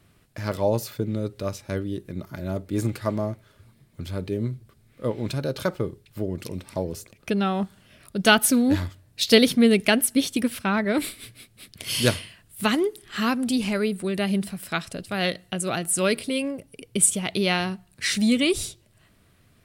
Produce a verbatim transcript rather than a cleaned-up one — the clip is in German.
herausfindet, dass Harry in einer Besenkammer unter dem äh, unter der Treppe wohnt und haust. Genau. Und dazu ja. stelle ich mir eine ganz wichtige Frage. Ja. Wann haben die Harry wohl dahin verfrachtet? Weil, also als Säugling ist ja eher schwierig.